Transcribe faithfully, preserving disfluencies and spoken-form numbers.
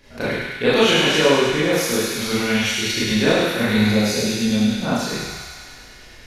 Так, я тоже хотел бы приветствовать разоруженческую степень диалога Организации Объединенных Наций.